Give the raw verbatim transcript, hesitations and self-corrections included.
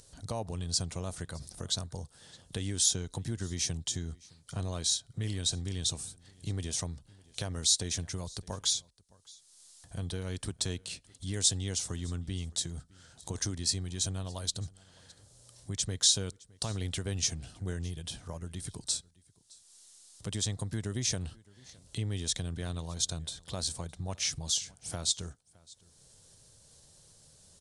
Gabon in Central Africa, for example, they use uh, computer vision to analyze millions and millions of images from cameras stationed throughout the parks. And uh, it would take years and years for a human being to go through these images and analyze them, which makes uh, timely intervention where needed rather difficult. But using computer vision, images can be analyzed and classified much, much faster.